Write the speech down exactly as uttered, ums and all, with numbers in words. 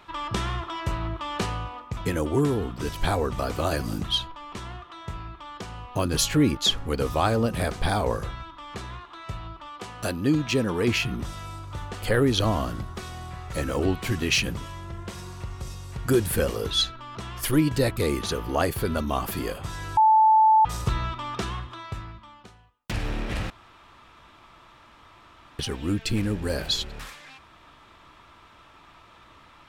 In a world that's powered by violence, on the streets where the violent have power, a new generation carries on an old tradition. Goodfellas, three decades of life in the mafia. Is a routine arrest.